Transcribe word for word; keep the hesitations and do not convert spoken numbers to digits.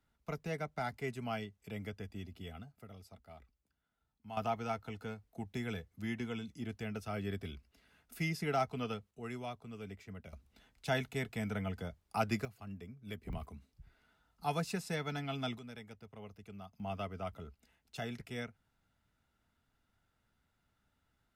പ്രത്യേക പാക്കേജുമായി രംഗത്തെത്തിയിരിക്കുകയാണ് ഫെഡറൽ സർക്കാർ. മാതാപിതാക്കൾക്ക് കുട്ടികളെ വീടുകളിൽ ഇരുത്തേണ്ട സാഹചര്യത്തിൽ ഫീസ് ഈടാക്കുന്നത് ഒഴിവാക്കുന്നത് ലക്ഷ്യമിട്ട് ചൈൽഡ് കെയർ കേന്ദ്രങ്ങൾക്ക് അധിക ഫണ്ടിംഗ് ലഭ്യമാക്കും. അവശ്യ സേവനങ്ങൾ നൽകുന്ന രംഗത്ത് പ്രവർത്തിക്കുന്ന മാതാപിതാക്കൾ ചൈൽഡ് കെയർ